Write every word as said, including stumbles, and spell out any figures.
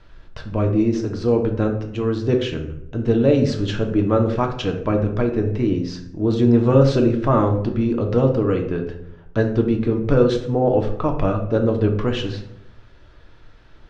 by this exorbitant jurisdiction, and the lace which had been manufactured by the patentees was universally found to be adulterated and to be composed more of copper than of the precious